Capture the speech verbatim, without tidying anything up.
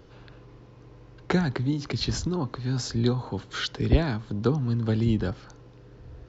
как витька чеснок вез леху в штыря в дом инвалидов